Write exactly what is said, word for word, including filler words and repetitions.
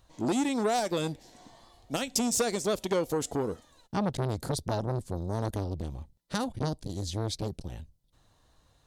leading Ragland. nineteen seconds left to go, first quarter. I'm attorney Chris Baldwin from Roanoke, Alabama. How healthy is your estate plan?